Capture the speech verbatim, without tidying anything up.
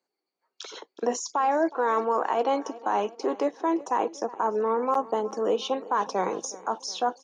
The spirogram will identify two different types of abnormal ventilation patterns: obstructive